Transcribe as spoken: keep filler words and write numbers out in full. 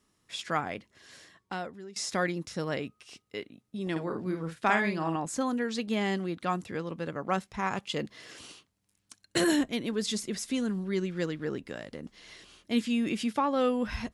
stride. Uh, really starting to like, you know, we're, we were firing on all cylinders again. We had gone through a little bit of a rough patch, and and it was just, it was feeling really, really, really good. And and if you if you follow